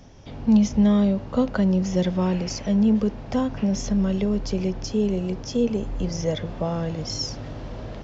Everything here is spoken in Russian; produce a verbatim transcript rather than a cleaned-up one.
Не знаю, как они взорвались, они бы так на самолете летели летели и взорвались.